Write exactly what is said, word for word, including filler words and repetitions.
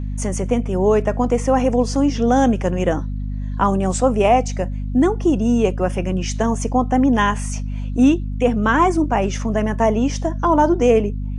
novecentos e setenta e oito, aconteceu a Revolução Islâmica no Irã. A União Soviética não queria que o Afeganistão se contaminasse e ter mais um país fundamentalista ao lado dele.